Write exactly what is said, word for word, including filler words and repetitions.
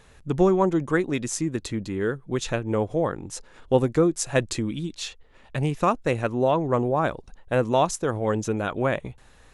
The boy wondered greatly to see the two deer, which had no horns, while the goats had two each, and he thought they had long run wild, and had lost their horns in that way.